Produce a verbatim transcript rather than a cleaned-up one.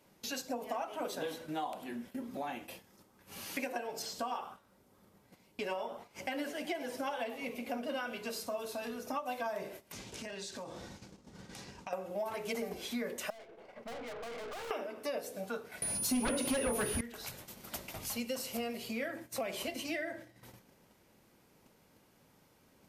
It's just no thought process. There's, no, you're, you're blank. Because I don't stop. You know? And it's, again, it's not, if you come to that, me just slow, so it's not like I, you know, just go, I want to get in here tight. Maybe I'm like this. See, once you get over here, just see this hand here? So I hit here.